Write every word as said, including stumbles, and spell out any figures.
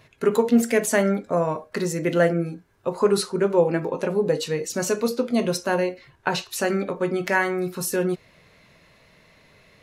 průkopnické psaní o krizi bydlení, obchodu s chudobou nebo o trhu Bečvy jsme se postupně dostali až k psaní o podnikání fosilních.